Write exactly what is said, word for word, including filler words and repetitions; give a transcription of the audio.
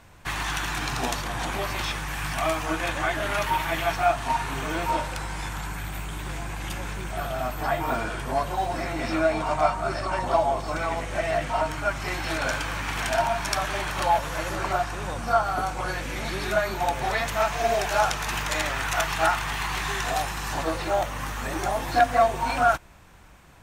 これでタイトルロックに入りました。タイム、後藤選手が今バックストレート、それを持って松崎選手、山島選手と巡ります。さあ、これでフィニッシュラインを越えた方が、えー、確か今年の全日本チャンピオン今